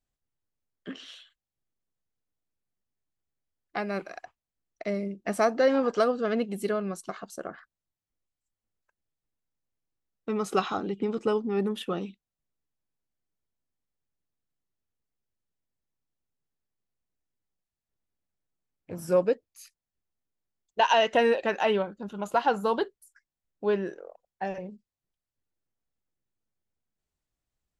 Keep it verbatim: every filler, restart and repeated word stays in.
انا آه، ساعات دايما بتلخبط ما بين الجزيرة والمصلحة بصراحة. المصلحة، الاتنين بتلخبط ما بينهم شوية. الضابط. لا، آه، كان كان ايوه كان في المصلحة الضابط. وال أيوة.